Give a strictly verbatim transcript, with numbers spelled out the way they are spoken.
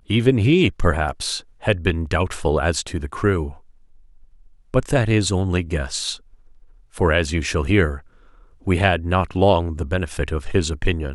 Even he, perhaps, had been doubtful as to the crew. But that is only guess, for as you shall hear, we had not long the benefit of his opinion.